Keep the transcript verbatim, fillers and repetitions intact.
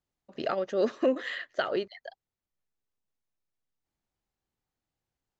比澳洲早一点的。